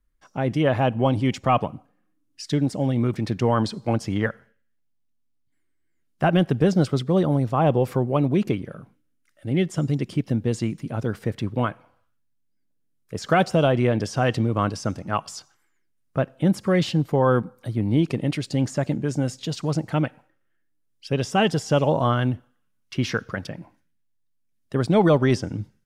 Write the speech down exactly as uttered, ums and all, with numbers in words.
IDEA had one huge problem. Students only moved into dorms once a year. That meant the business was really only viable for one week a year, and they needed something to keep them busy the other fifty-one. They scratched that idea and decided to move on to something else. But inspiration for a unique and interesting second business just wasn't coming. So they decided to settle on t-shirt printing. There was no real reason.